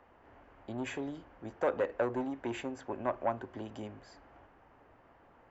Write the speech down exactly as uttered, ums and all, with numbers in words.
Initially, we thought that elderly patients would not want to play games.